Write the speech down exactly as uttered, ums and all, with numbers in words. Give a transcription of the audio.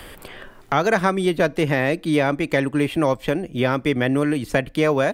अगर हम ये चाहते हैं कि यहाँ पे कैलकुलेशन ऑप्शन यहाँ पे मैनुअल सेट किया हुआ है,